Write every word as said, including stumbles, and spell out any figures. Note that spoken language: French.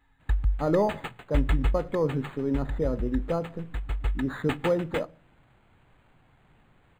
Alors, quand il patauge sur une affaire délicate, il se pointe